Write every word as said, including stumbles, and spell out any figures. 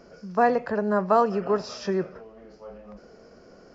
валя карнавал егор шип